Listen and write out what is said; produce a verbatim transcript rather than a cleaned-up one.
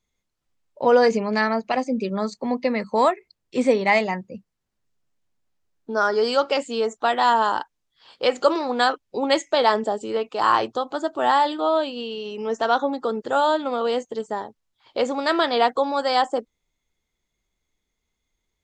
o lo decimos nada más para sentirnos como que mejor y seguir adelante. No, yo digo que sí, es para, es como una, una esperanza, así de que, ay, todo pasa por algo y no está bajo mi control, no me voy a estresar. Es una manera como de aceptar